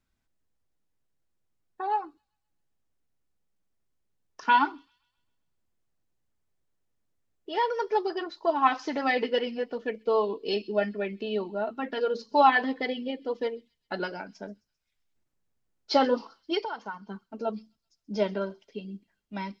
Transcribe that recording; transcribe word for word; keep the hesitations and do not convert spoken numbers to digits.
हाँ हाँ यार, मतलब अगर उसको हाफ से डिवाइड करेंगे तो फिर तो एक वन ट्वेंटी होगा, बट अगर उसको आधा करेंगे तो फिर अलग आंसर। चलो, ये तो आसान था, मतलब जनरल थिंग, मैथ